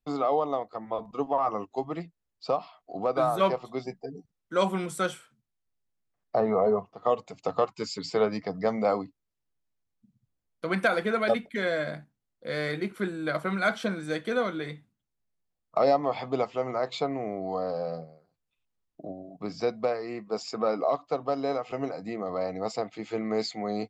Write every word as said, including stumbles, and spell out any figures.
الجزء الاول لما كان مضروب على الكوبري، صح، وبدأ على كده في بالظبط. الجزء التاني. لقوا في المستشفى. ايوه ايوه، افتكرت افتكرت السلسله دي كانت جامده قوي. طب انت على كده بقى طب، ليك آه، آه، ليك في الافلام الاكشن اللي زي كده ولا ايه؟ اه يا عم بحب الافلام الاكشن و... وبالذات بقى ايه، بس بقى الاكتر بقى اللي هي الافلام القديمه بقى، يعني مثلا في فيلم اسمه ايه،